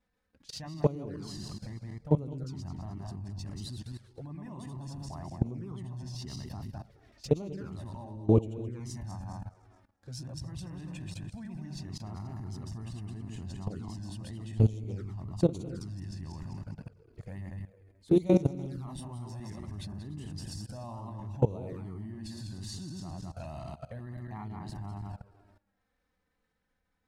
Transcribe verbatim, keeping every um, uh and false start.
相关的人都能正常让他们讲，就是我们没有说他是坏，我们没有说他是邪门呀。邪门这个时候，我觉得是他。可是 a person of interest 不一定写上，可是 a person of interest 然后意思是说，哎，有些人好了，这这也是有可能的。OK， 所以刚才他说的这个 person of interest， 直到后来有一位是市长的 Eric Adams 他。